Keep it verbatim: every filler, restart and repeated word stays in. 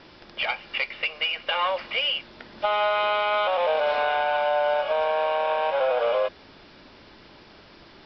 Just fixing these dolls' teeth.